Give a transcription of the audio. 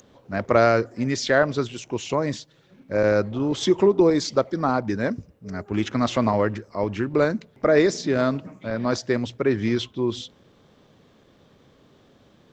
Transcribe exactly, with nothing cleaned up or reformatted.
né, para iniciarmos as discussões é, do ciclo dois da PNAB, né, a Política Nacional Aldir Blanc. Para esse ano, é, nós temos previstos